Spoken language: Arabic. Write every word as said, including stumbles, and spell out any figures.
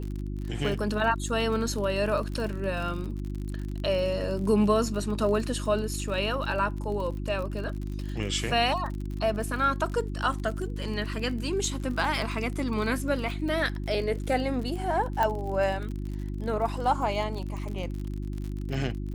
وكنت بلعب شويه وانا صغيره اكتر جمباز، بس مطولتش خالص شويه والعاب قوه وبتاع وكده. ماشي. ف بس انا اعتقد اعتقد ان الحاجات دي مش هتبقى الحاجات المناسبه اللي احنا نتكلم بيها او نروح لها يعني كحاجات.